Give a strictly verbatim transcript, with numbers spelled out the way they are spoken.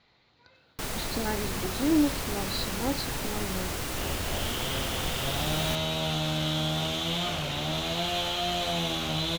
Установить будильник на восемнадцать ноль ноль.